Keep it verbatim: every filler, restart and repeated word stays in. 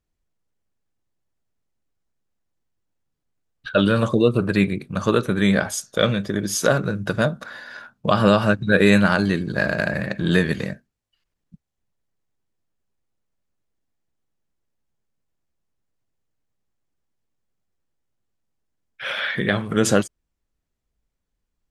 خلينا ناخدها تدريجي، ناخدها تدريجي احسن، فاهم؟ نبتدي بالسهل، انت فاهم، واحده واحده كده، ايه، نعلي ال- الليفل يعني. يا عم نسأل.